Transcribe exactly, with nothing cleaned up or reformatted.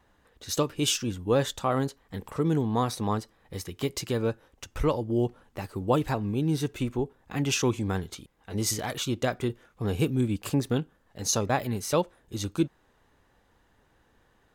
to stop history's worst tyrants and criminal masterminds as they get together to plot a war that could wipe out millions of people and destroy humanity. And this is actually adapted from the hit movie Kingsman, and so that in itself is a good